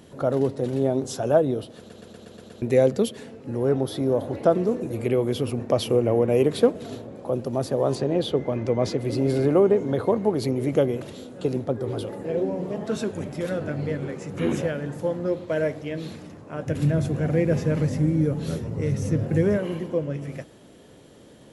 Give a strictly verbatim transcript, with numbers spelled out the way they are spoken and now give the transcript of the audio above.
Los cargos tenían salarios altos, lo hemos ido ajustando y creo que eso es un paso en la buena dirección. Cuanto más se avance en eso, cuanto más eficiencia se logre, mejor, porque significa que, que el impacto es mayor. En algún momento se cuestionó también la existencia del fondo para quien ha terminado su carrera, se ha recibido. Eh, ¿Se prevé algún tipo de modificación?